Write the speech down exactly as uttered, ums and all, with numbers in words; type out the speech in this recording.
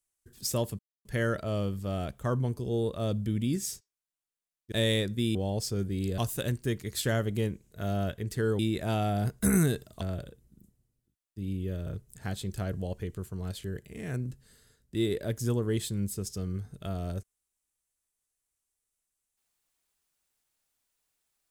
yourself a pair of uh, carbuncle uh, booties. Uh, the also the authentic, extravagant uh, interior. The uh, uh, the uh, Hatching Tide wallpaper from last year, and the exhilaration system. Uh,